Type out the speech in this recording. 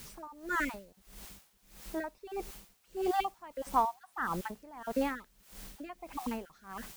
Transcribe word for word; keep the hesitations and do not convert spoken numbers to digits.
ซ้อมใหม่แล้วที่พี่เรียกพลอยไปซ้อมเมื่อสามวันที่แล้วเนี่ยเรียกไปทำไมเหรอคะ